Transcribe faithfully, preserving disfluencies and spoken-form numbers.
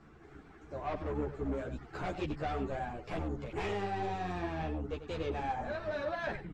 तो आप लोगों को मैं अभी खा के दिखाऊंगा। देखते रहना।